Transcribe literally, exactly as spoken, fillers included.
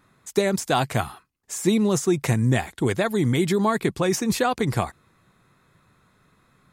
Stamps dot com. Seamlessly connect with every major marketplace and shopping cart.